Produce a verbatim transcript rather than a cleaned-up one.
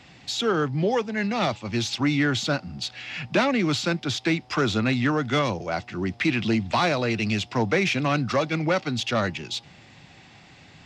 served more than enough of his three-year sentence. Downey was sent to state prison a year ago after repeatedly violating his probation on drug and weapons charges.